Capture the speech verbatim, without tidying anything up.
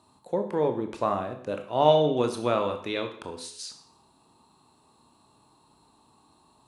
Corporal replied that all was well at the outposts.